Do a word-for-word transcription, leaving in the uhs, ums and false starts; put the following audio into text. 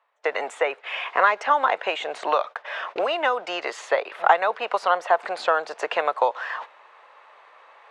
and safe. And I tell my patients, look, we know DEET is safe. I know people sometimes have concerns it's a chemical.